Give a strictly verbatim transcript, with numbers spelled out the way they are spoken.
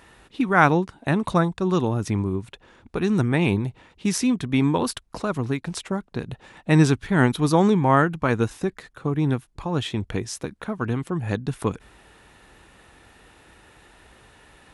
He rattled and clanked a little as he moved, but in the main he seemed to be most cleverly constructed, and his appearance was only marred by the thick coating of polishing paste that covered him from head to foot.